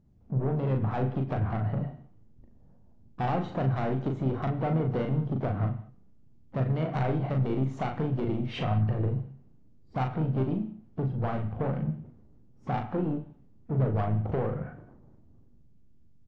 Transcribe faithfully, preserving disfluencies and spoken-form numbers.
वो मेरे भाई की तरह है। आज तन्हाई किसी हमदमे दैनी की तरह करने आई है मेरी साकीगिरी शाम ढले। साकीगिरी is wine pouring. Saqi is a wine pourer.